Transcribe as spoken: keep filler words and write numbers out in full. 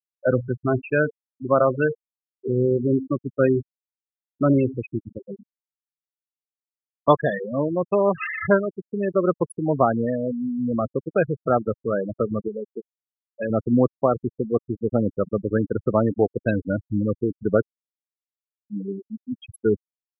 R szesnaście dwa razy, yy, więc no tutaj no nie jesteśmy tutaj. Okej, okay, no, no, to, no to w sumie dobre podsumowanie, nie ma co, to też jest prawda, słuchaj, na pewno wiele osób na tym Watch Party to było coś zdarzenie, prawda, bo zainteresowanie było potężne, nie ma co ukrywać. Wszyscy